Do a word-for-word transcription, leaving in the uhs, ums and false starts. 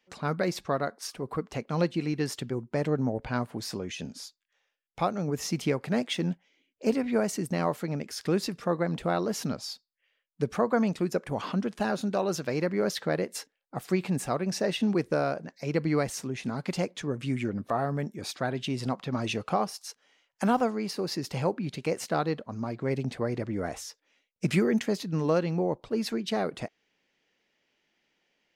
cloud-based products to equip technology leaders to build better and more powerful solutions. Partnering with C T O Connection, A W S is now offering an exclusive program to our listeners. The program includes up to one hundred thousand dollars of A W S credits, a free consulting session with uh, an A W S solution architect to review your environment, your strategies, and optimize your costs, and other resources to help you to get started on migrating to A W S. If you're interested in learning more, please reach out to